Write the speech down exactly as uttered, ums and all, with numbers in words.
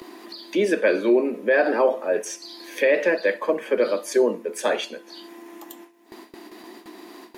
Diese Personen werden auch als „Väter der Konföderation“ bezeichnet.